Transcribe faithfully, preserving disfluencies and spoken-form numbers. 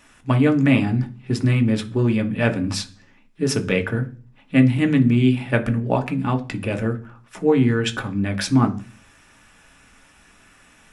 My young man, his name is William Evans, is a baker, and him and me have been walking out together four years come next month.